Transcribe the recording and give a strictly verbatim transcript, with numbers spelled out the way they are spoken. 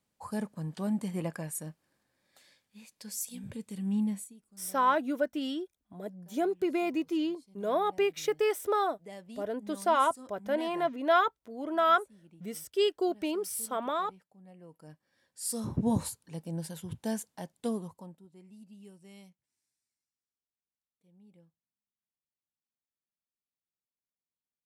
mujer cuanto antes de la casa. Esto siempre termina así. सा युवती मद्यं पिबेदिति न अपेक्षते स्म, परन्तु सा पतनेन विना पूर्णां विस्कीकूपीं समाप्य. Sos vos la que nos asustás a todos con tu delirio de... Te miro.